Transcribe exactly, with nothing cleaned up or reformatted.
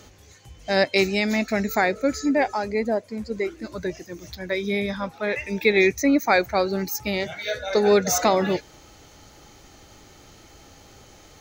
Area में twenty five percent है। आगे जाते हैं तो देखते हैं उधर कितने परसेंट है। ये यहाँ पर इनके रेट्स हैं, ये फाइव थाउजेंड्स के हैं तो वो डिस्काउंट हो